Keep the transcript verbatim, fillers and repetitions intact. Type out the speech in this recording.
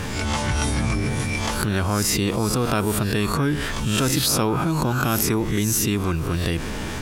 今日開始，澳洲大部分地區唔再接受香港駕照免試換本地